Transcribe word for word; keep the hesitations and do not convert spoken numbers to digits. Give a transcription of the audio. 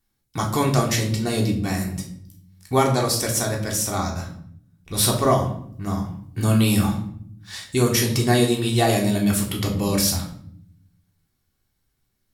ma conta un centinaio di band. Guardalo sterzare per strada. Lo saprò? No, non io. Io ho un centinaio di migliaia nella mia fottuta borsa.